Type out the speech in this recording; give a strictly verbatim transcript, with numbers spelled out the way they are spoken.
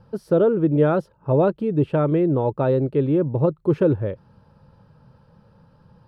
सरल विन्यास हवा की दिशा में नौकायन के लिए बहुत कुशल है।